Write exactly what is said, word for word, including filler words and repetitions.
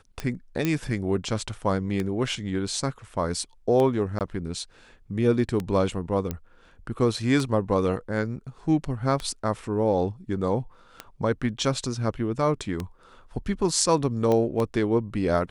think anything would justify me in wishing you to sacrifice all your happiness merely to oblige my brother, because he is my brother, and who perhaps, after all, you know, might be just as happy without you. For people seldom know what they will be at